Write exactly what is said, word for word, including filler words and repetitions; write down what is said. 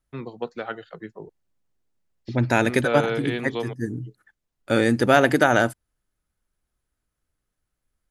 بخبط لي حاجة خفيفة بقى. طب انت على انت كده بقى هتيجي ايه في حتة نظامك؟ ال... آه، انت بقى على كده على